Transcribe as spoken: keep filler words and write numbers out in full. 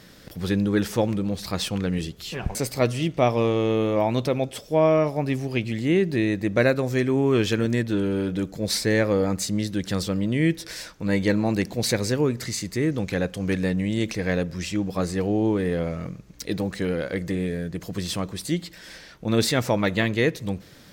proposer de nouvelles formes de monstration de la musique. Alors, ça se traduit par euh, alors notamment trois rendez-vous réguliers, des, des balades en vélo euh, jalonnées de, de concerts euh, intimistes de quinze à vingt minutes. On a également des concerts zéro électricité, donc à la tombée de la nuit, éclairés à la bougie, au bras zéro, et, euh, et donc euh, avec des, des propositions acoustiques. On a aussi un format guinguette, donc